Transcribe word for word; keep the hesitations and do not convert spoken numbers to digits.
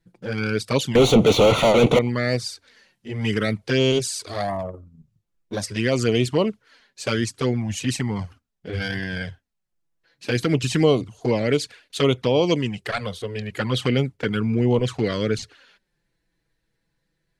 eh, Estados Unidos empezó a dejar entrar más inmigrantes a las ligas de béisbol, se ha visto muchísimo. eh, Se ha visto muchísimos jugadores, sobre todo dominicanos. Dominicanos suelen tener muy buenos jugadores.